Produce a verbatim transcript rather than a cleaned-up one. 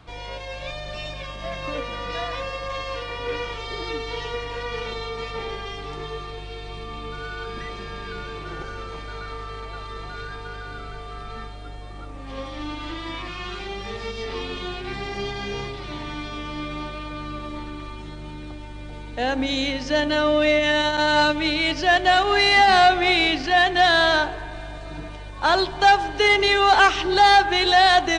يا ميزنا ويا ميزنا ويا ميزنا ألطف دني وأحلى بلاد